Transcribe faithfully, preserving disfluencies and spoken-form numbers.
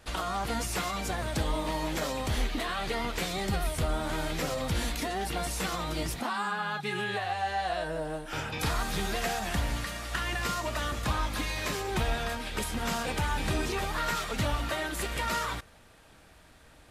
All the songs I don't know, now you're in the front row, 'cause my song is popular. Popular, I know about popular. It's not about who you are or your